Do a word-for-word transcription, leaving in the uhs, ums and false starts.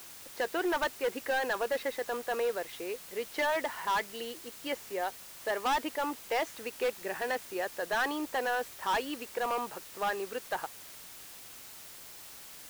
चतुर्नवत्यधिक नवदशशतं तमे वर्षे रिचर्ड हाड्ली इत्यस्य सर्वाधिकं टेस्ट विकेट ग्रहणस्य तदानीन्तन स्थायी विक्रमं भक्त्वा निवृत्तः।